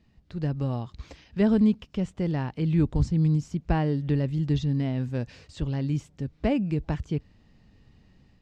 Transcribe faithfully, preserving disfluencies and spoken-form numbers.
Tout d'abord, Véronique Castella, élue au conseil municipal de la ville de Genève sur la liste P E G, parti